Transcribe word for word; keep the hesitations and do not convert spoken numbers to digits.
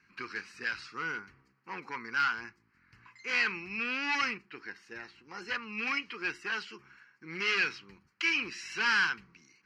Do recesso, né? Vamos combinar, né? É muito recesso, mas é muito recesso mesmo. Quem sabe